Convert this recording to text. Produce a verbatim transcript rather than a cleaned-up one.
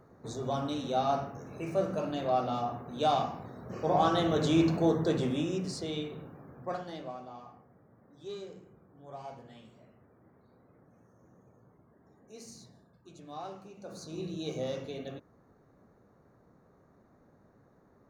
ज़ुबानी याद हिफ़्ज़ करने वाला या कुरान मजीद को तजवीद से पढ़ने वाला, ये मुराद नहीं है। इस इजमाल की तफसील ये है कि नबी